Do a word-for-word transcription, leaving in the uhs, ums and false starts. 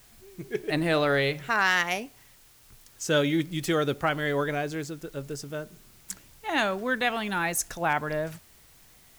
And Hillary. Hi. So you you two are the primary organizers of the, of this event? No, we're definitely not. It's collaborative.